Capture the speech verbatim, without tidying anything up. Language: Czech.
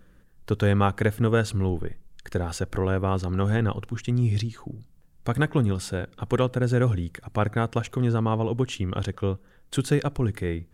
Toto je má krev nové smlouvy, která se prolévá za mnohé na odpuštění hříchů. Pak naklonil se a podal Tereze rohlík a párkrát laškovně zamával obočím a řekl: Cucej a polikej,